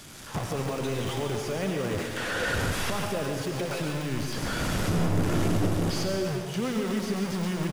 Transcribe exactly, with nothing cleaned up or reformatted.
I thought it might have been recorded, so anyway, fuck that, let's get back to the news. So during a recent interview with